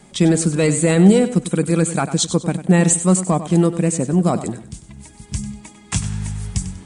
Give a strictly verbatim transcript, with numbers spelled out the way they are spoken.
čime su dve zemlje potvrdile strateško partnerstvo sklopljeno pre sedam godina.